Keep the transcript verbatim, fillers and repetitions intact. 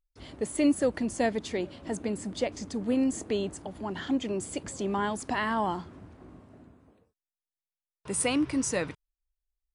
The Sinsel Conservatory has been subjected to wind speeds of one hundred sixty miles per hour. The same conservatory